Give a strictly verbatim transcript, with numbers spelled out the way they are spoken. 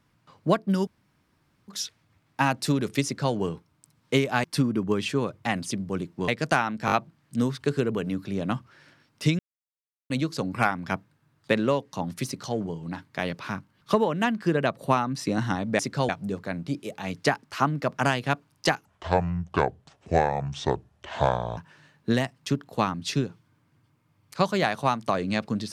What nooks are to the physical worldเอ ไอ to the virtual and symbolic world ใครก็ตามครับ nukes ก็คือระเบิดนิวเคลียร์เนาะทิ้งในยุคสงครามครับเป็นโลกของ physical world นะกายภาพเขาบอกนั่นคือระดับความเสียหายแบบ physical แบบเดียวกันที่ เอ ไอ จะทำกับอะไรครับจะทำกับความศรัทธาและชุดความเชื่อเขาขยายความต่ออย่างเงี้ยครับคุณ